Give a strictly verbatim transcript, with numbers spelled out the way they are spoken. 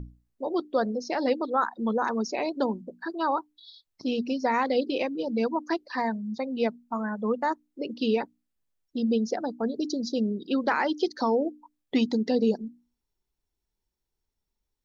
mỗi một tuần nó sẽ lấy một loại một loại một sẽ đổi khác nhau á. Thì cái giá đấy thì em nghĩ là nếu mà khách hàng doanh nghiệp hoặc là đối tác định kỳ á thì mình sẽ phải có những cái chương trình ưu đãi chiết khấu tùy từng thời điểm.